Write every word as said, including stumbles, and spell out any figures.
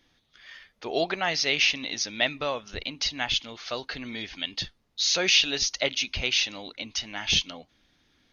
The organization is a member of the International Falcon Movement, Socialist Educational International.